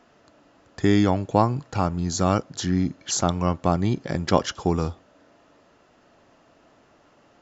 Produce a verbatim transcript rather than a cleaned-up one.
Tay Yong Kwang Thamizhavel G Sarangapani and George Collyer